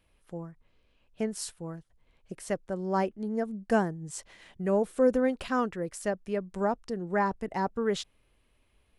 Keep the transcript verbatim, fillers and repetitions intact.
For henceforth, except the lightning of guns, no further encounter except the abrupt and rapid apparition